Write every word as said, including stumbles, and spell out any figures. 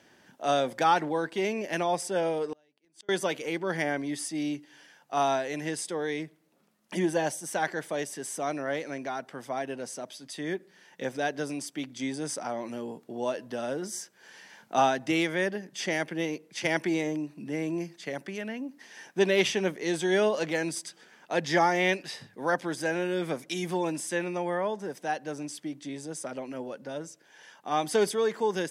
of God working, and also like in stories like Abraham, you see uh, in his story, he was asked to sacrifice his son, right? And then God provided a substitute. If that doesn't speak Jesus, I don't know what does. Uh, David championing, championing, championing the nation of Israel against a giant representative of evil and sin in the world. If that doesn't speak Jesus, I don't know what does. Um, so it's really cool to